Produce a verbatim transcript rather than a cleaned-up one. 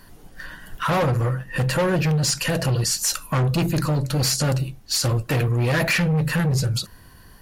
However, heterogeneous catalysts are difficult to study, so their reaction mechanisms